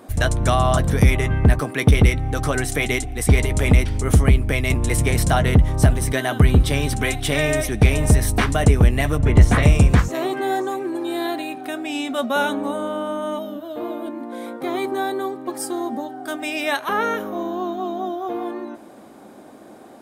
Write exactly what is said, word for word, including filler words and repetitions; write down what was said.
that God created, not complicated, the colors faded, let's get it painted, refrain painting, let's get started. Something's gonna bring change, break chains, regain system, but it will never be the same. Kahit na anong mangyari kami babangon, kahit na anong pagsubok kami aahon.